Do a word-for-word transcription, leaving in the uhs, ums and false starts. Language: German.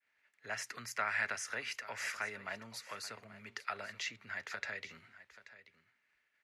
Lasst uns daher das Recht auf freie Meinungsäußerung mit aller Entschiedenheit verteidigen.